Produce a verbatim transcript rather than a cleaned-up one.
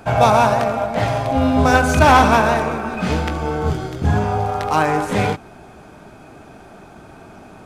by my side. I think